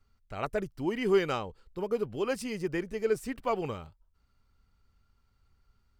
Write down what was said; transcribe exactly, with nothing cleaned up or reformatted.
তাড়াতাড়ি তৈরি হয়ে নাও! তোমাকে তো বলেছি যে দেরিতে গেলে সিট পাবো না।